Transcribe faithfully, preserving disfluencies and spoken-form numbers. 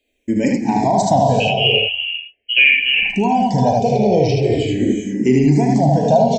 humaine intense s'empêche. Point que la technologie des yeux et les nouvelles compétences